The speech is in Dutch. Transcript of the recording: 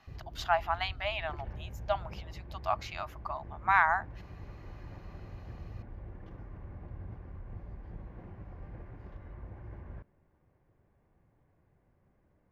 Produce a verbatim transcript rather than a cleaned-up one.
te opschrijven, alleen ben je er nog niet. Dan moet je natuurlijk tot actie overkomen. Maar